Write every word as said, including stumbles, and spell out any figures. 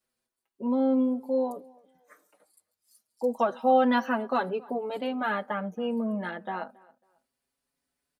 มึงกู กูขอโทษนะครั้งก่อนที่กูไม่ได้มาตามที่มึงนัดอะ